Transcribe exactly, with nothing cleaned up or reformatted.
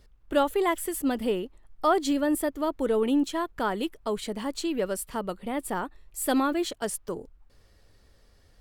प्रॉफिलॅक्सिसमध्ये अ जीवनसत्व पुरवणींच्या कालिक औषधाची व्यवस्था बघण्याचा समावेश असतो.